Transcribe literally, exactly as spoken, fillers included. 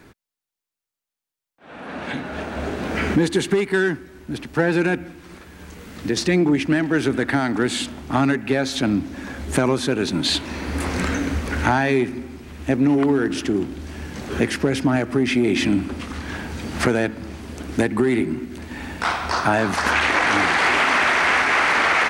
Mister Speaker, Mister President, distinguished members of the Congress, honored guests, and fellow citizens, I have no words to express my appreciation for that, that greeting. I've,